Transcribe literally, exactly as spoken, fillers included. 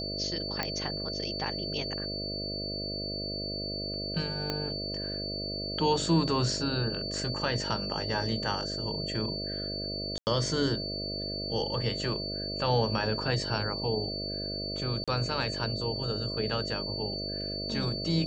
吃快餐或者意大利面啊？嗯，多数都是吃快餐吧，压力大的时候就主要是我 OK 就当我买了快餐，然后就端上来餐桌或者是回到家过后，就嗯第一